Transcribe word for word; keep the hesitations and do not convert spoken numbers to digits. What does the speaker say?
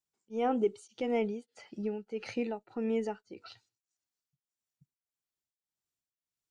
Bien des psychanalystes y ont écrit leurs premiers articles.